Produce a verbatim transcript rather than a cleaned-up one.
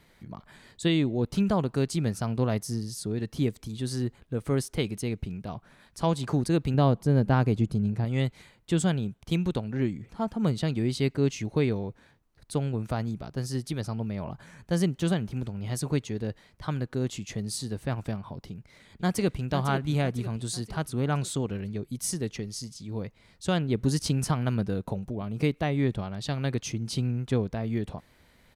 嘛，所以我听到的歌基本上都来自所谓的 T F T， 就是 The First Take 这个频道，超级酷。这个频道真的大家可以去听听看，因为就算你听不懂日语，他他们很像有一些歌曲会有中文翻译吧，但是基本上都没有了。但是就算你听不懂，你还是会觉得他们的歌曲诠释的非常非常好听。那这个频道它厉害的地方就是它只会让所有的人有一次的诠释机会，虽然也不是清唱那么的恐怖啊，你可以带乐团啊，像那个群青就有带乐团。